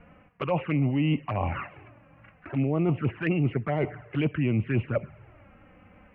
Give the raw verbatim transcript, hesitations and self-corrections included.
but often we are. And one of the things about Philippians is that